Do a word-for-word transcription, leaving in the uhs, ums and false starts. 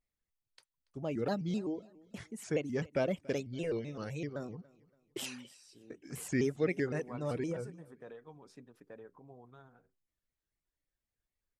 Tu mayor amigo sería estar estreñido, me imagino. Uy, sí. Sí, porque Pero no, igual no sería, haría. significaría como, significaría como una,